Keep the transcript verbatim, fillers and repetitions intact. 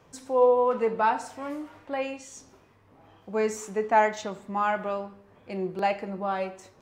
For the bathroom place with the touch of marble in black and white.